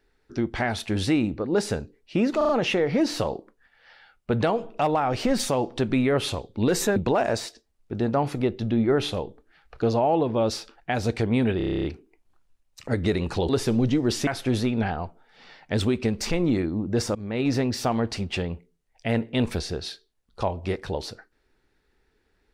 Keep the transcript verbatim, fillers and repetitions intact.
through Pastor Z. But listen, he's going to share his soap, but don't allow his soap to be your soap. Listen, blessed, but then don't forget to do your soap, because all of us as a community are getting close. Listen, would you receive Pastor Z now as we continue this amazing summer teaching and emphasis called Get Closer?